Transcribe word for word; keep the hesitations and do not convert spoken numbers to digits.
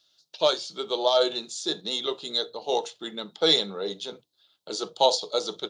closer to the lode in Sydney, looking at the Hawkesbury Nepean region as a possible as a